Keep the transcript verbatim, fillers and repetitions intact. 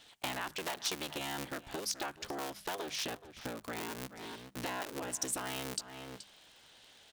And after that, she began her postdoctoral fellowship program that was designed